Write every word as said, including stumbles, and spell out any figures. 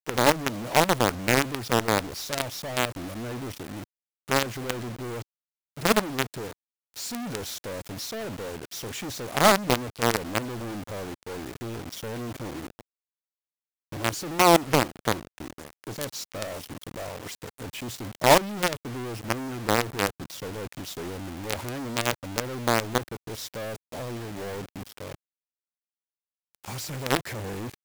that all, your, all of our neighbors over on the south side and the neighbors that you graduated with, they didn't get to see this stuff and celebrate it. So she said, I'm going to throw a number one party for you here in San Antonio. And I said, no, don't, don't do that, because that's thousands of dollars. And she said, all you have to do is bring your gold records so they can see them, and we'll hang them up and let everybody look at this stuff, all your awards and stuff. I said, okay.